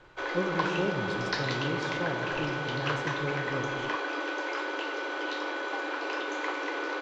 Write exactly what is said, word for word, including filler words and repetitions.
Over her shoulders was thrown a lace shawl hanging from Madison Hill Bridge.